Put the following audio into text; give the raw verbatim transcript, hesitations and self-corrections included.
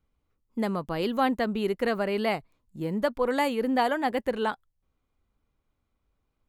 நம்ம பயில்வான் தம்பி இருக்குற வரைல எந்த பொருளா இருந்தாலும் நகர்த்திறலாம்.